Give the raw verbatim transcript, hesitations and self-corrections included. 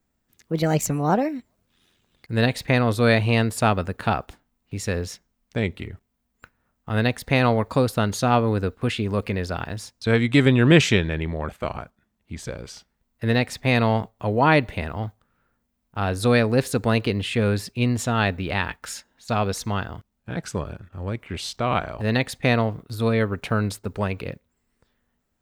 Would you like some water? In the next panel, Zoya hands Saba the cup. He says, "Thank you." On the next panel, we're close on Saba with a pushy look in his eyes. "So have you given your mission any more thought?" he says. In the next panel, a wide panel, uh, Zoya lifts a blanket and shows inside the axe. Saba smile. "Excellent. I like your style." In the next panel, Zoya returns the blanket.